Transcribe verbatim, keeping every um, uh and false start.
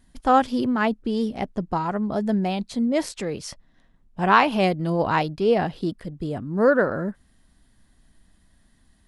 I thought he might be at the bottom of the mansion mysteries, but I had no idea he could be a murderer.